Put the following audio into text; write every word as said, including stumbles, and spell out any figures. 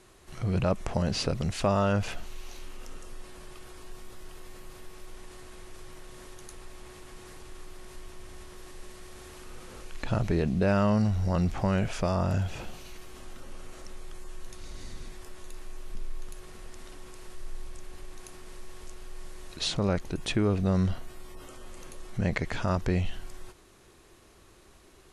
Move it up zero point seven five. Copy it down one point five. Select the two of them, make a copy.